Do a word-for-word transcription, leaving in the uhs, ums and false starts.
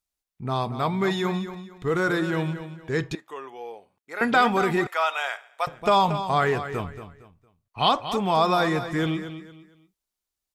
நாம் நம்மையும் பிறரையும் தேற்றிக் கொள்வோம். இரண்டாம் வருகைக்கான பத்தாம் ஆயத்தம். ஆத்தும ஆதாயத்தில்